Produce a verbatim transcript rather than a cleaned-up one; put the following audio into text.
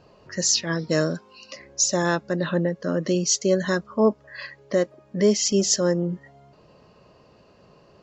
ka-struggle sa panahon na to. They still have hope that this season